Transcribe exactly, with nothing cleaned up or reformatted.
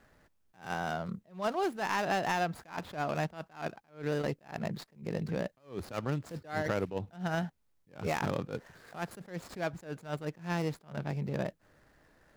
Um, and one was the Ad- Adam Scott show, and I thought that would, I would really like that, and I just couldn't get into it. Oh, Severance? The dark. Incredible. Uh-huh. Yeah, yeah, I love it. I watched the first two episodes, and I was like, oh, I just don't know if I can do it.